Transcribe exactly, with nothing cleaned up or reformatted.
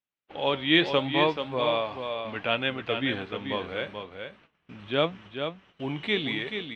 और ये संभव मिटाने में तभी है संभव है जब जब उनके लिए